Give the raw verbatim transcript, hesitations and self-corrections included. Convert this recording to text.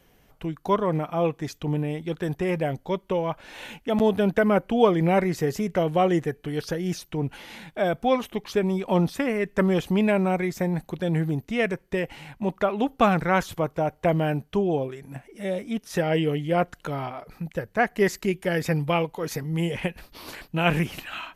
korona-altistuminen, joten tehdään kotoa. Ja muuten tämä tuoli narisee, siitä on valitettu, jossa istun. Puolustukseni on se, että myös minä narisen, kuten hyvin tiedätte, mutta lupaan rasvata tämän tuolin. Itse aion jatkaa tätä keski-ikäisen valkoisen miehen narinaa.